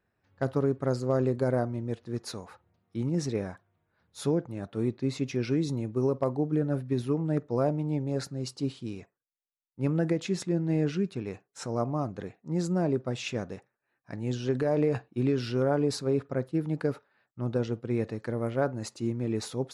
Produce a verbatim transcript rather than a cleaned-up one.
который прозвали горами мертвецов. И не зря. Сотни, а то и тысячи жизней было погублено в безумной пламени местной стихии. Немногочисленные жители, саламандры, не знали пощады. Они сжигали или сжирали своих противников, но даже при этой кровожадности имели собственность